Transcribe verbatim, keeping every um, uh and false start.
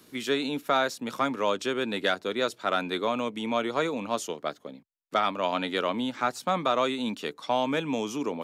ویژه این فصل می‌خوایم راجع به نگهداری از پرندگان و بیماری‌های اونها صحبت کنیم. و همراهان گرامی، حتما برای اینکه کامل موضوع رو